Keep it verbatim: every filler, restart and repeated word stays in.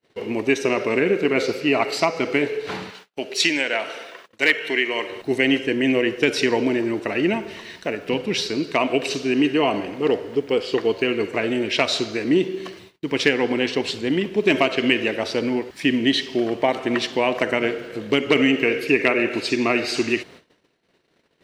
modesta mea părere, trebuia să fie axată pe obținerea drepturilor cuvenite minorității române din Ucraina, care totuși sunt cam opt sute de mii de oameni. Mă rog, după socotelele ucrainene șase sute de mii, după ce românești opt sute de mii, putem face media ca să nu fim nici cu o parte, nici cu alta, care bă bănuim că fiecare e puțin mai subiect.